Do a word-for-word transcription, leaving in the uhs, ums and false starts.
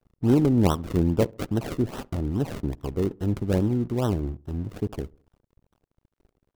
Newman logged to induct Missus and Miss Nickleby into their new dwelling in the city.